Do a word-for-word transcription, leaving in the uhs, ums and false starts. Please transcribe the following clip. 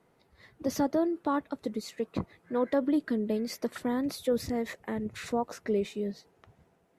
The southern part of the district notably contains the Franz Josef and Fox glaciers.